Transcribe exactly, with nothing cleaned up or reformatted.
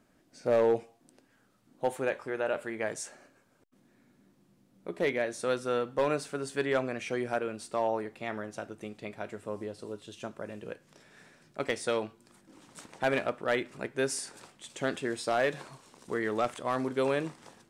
So hopefully that cleared that up for you guys. Okay guys, so as a bonus for this video, I'm going to show you how to install your camera inside the ThinkTank Hydrophobia, so let's just jump right into it. Okay, so having it upright like this, just turn it to your side where your left arm would go in.